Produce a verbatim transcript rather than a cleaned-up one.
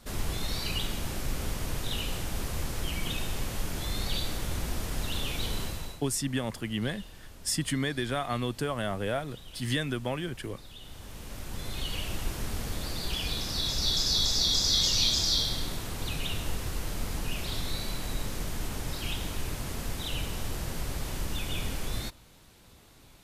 Aussi bien, entre guillemets, si tu mets déjà un auteur et un réal qui viennent de banlieue, tu vois.